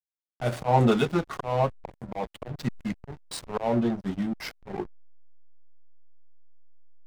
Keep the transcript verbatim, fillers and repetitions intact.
I found a little crowd of about twenty people surrounding the huge pole.